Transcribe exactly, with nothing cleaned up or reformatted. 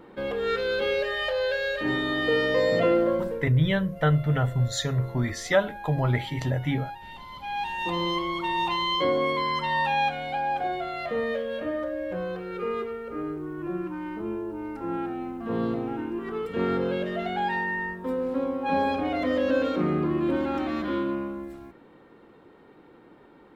Tenían tanto una función judicial como legislativa.